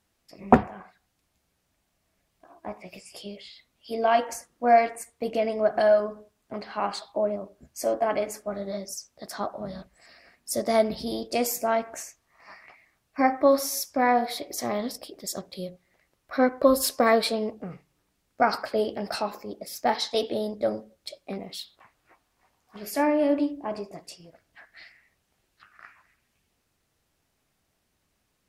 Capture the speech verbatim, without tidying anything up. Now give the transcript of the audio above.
Something like that. I think it's cute. He likes words beginning with O and hot oil. So that is what it is. That's hot oil. So then he dislikes purple sprouting. Sorry, let's keep this up to you. Purple sprouting mm, broccoli and coffee, especially being dunked in it. I'm sorry, Odie, I did that to you.